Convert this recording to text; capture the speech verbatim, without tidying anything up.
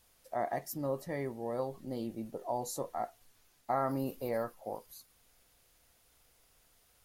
are ex-military Royal Navy but also Army Air Corps.